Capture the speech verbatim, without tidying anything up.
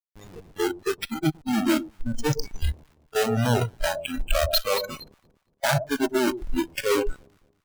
After the